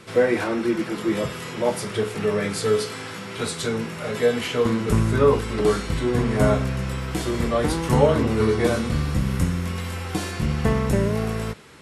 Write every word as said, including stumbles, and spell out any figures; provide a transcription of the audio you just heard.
Very handy because we have lots of different erasers. Just to again show you the fill, if we were doing, uh, doing a nice drawing wheel again.